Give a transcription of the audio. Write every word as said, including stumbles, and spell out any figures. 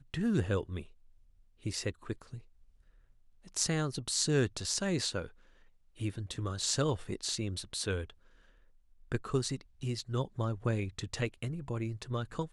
"Do help me," he said quickly. "It sounds absurd to say so. Even to myself it seems absurd, because it is not my way to take anybody into my confidence.